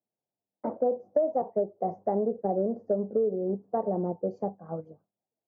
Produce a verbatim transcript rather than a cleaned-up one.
Aquests dos efectes tan diferents són produïts per la mateixa causa.